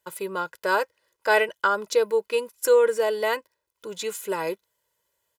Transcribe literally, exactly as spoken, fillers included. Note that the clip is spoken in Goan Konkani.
माफी मागतात कारण आमचें बुकींग चड जाल्ल्यान तुजी फ्लायट